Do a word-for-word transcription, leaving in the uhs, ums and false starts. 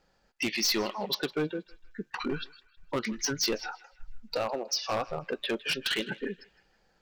Division ausgebildet, geprüft und lizenziert hat und darum als Vater der türkischen Trainer gilt.